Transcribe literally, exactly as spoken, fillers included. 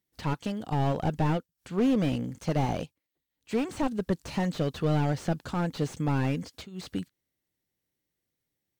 talking all about dreaming today. Dreams have the potential to allow our subconscious mind to speak